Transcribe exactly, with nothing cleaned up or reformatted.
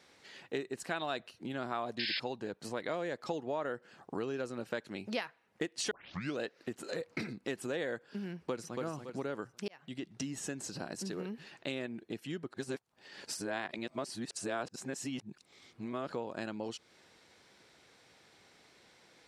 It, it's kind of like, you know how I do the cold dip. It's like, oh yeah, cold water really doesn't affect me. Yeah. It sure feel it. It's it's there, mm-hmm. but it's like, but oh, it's like, whatever. Yeah. You get desensitized to mm-hmm. it. And if you, because it must be and emotion.